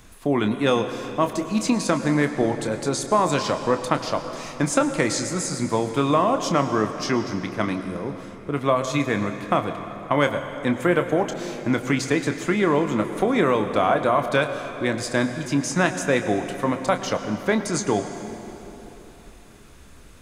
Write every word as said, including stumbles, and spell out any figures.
fallen ill after eating something they bought at a spaza shop or a tuck shop. In some cases, this has involved a large number of children becoming ill, but have largely then recovered. However, in Vredeport, in the Free State, a three-year-old and a four-year-old died after, we understand, eating snacks they bought from a tuck shop in Ventersdorp.